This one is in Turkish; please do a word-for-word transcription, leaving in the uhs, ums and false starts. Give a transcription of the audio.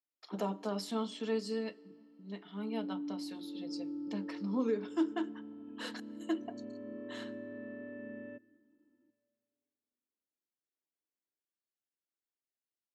Adaptasyon süreci ne hangi adaptasyon süreci? Bir dakika, ne oluyor?